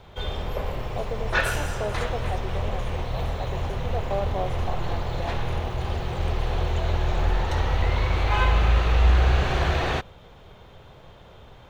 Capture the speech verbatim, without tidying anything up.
اتوبوس‌ها از بازی به پدیده نزدیکند و به زودی به غار باز خواهند کرد.